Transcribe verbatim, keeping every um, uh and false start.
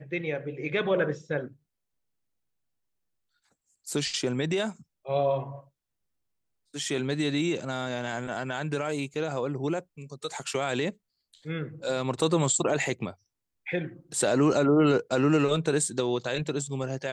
الدنيا بالايجاب ولا بالسلب؟ السوشيال ميديا اه. السوشيال ميديا دي انا يعني انا, أنا عندي راي كده هقوله لك، ممكن تضحك شويه عليه. امم آه مرتضى منصور قال حكمه. حلو. سالوه قالوا له قالوا له لو انت رئيس، لو تعينت رئيس جمهوريه